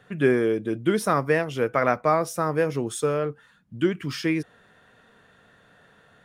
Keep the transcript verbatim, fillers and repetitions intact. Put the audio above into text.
plus de, de deux cents verges par la passe, cent verges au sol, deux touchés.